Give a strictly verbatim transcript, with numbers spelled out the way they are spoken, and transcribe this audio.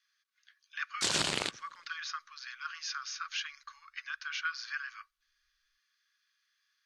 L'épreuve de double voit quant à elle s'imposer Larisa Savchenko et Natasha Zvereva.